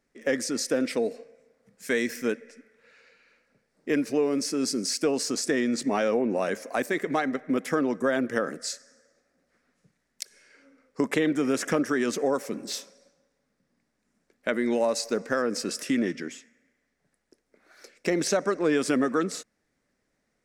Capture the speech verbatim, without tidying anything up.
existential faith that influences and still sustains my own life, I think of my maternal grandparents who came to this country as orphans, having lost their parents as teenagers, came separately as immigrants,